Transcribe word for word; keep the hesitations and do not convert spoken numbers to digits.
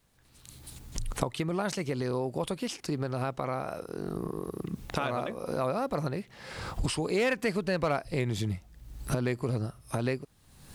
þá kemur landsleikjalið og gott og gilt, ég meina það er bara það er þannig já, það er bara þannig og svo er þetta einhvern veginn bara einu sinni það er leikur þarna, það er leikur